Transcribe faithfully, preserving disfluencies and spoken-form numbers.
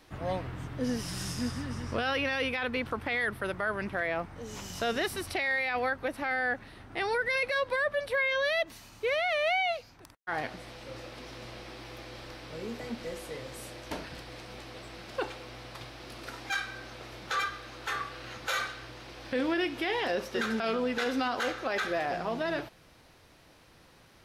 Well, you know, you got to be prepared for the Bourbon Trail. So this is Terry. I work with her, and we're going to go Bourbon Trail it. Yay! All right. What do you think this is? Who would have guessed? It totally does not look like that. Hold that up.